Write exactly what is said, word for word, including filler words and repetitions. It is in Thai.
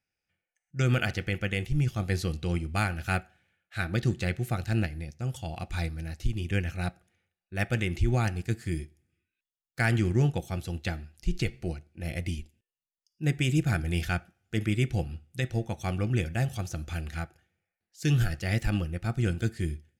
โดยมันอาจจะเป็นประเด็นที่มีความเป็นส่วนตัวอยู่บ้างนะครับหากไม่ถูกใจผู้ฟังท่านไหนเนี่ยต้องขออภัยมาณที่นี้ด้วยนะครับและประเด็นที่ว่านี้ก็คือการอยู่ร่วมกับความทรงจำที่เจ็บปวดในอดีตในปีที่ผ่านมานี้ครับเป็นปีที่ผมได้พบกับความล้มเหลวด้านความสัมพันธ์ครับซึ่งหากจะให้ทำเหมือนในภาพยนตร์ก็คือ